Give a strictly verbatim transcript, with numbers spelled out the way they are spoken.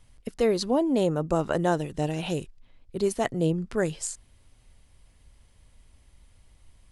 If there is one name above another that I hate, it is that name Brace.